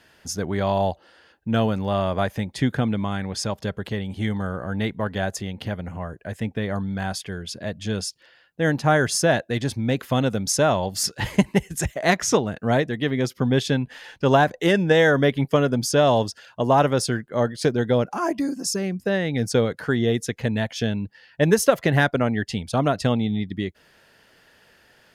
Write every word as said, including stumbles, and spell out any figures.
that we all know and love. I think two come to mind with self-deprecating humor are Nate Bargatze and Kevin Hart. I think they are masters at just their entire set. They just make fun of themselves. And it's excellent, right? They're giving us permission to laugh in there, making fun of themselves. A lot of us are, are sitting there going, I do the same thing. And so it creates a connection. And this stuff can happen on your team. So I'm not telling you you need to be a